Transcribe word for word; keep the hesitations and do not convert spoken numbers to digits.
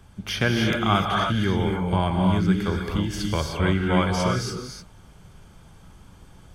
Celli a trio or musical piece for three voices.